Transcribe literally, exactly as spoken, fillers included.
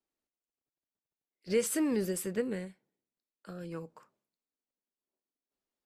Resim müzesi değil mi? Aa yok.